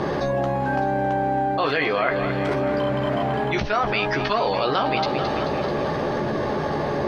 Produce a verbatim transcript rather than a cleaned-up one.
Oh, there you are. You found me, Kupo. Allow me to meet you.